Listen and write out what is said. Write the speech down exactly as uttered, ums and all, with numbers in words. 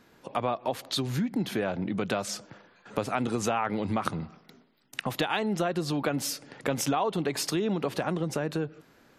aber oft so wütend werden über das, was andere sagen und machen. Auf der einen Seite so ganz, ganz laut und extrem und auf der anderen Seite